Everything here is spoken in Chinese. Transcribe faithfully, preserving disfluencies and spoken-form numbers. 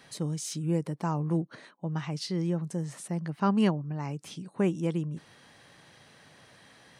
所喜悦的道路。我们还是用这三个方面，我们来体会耶利米。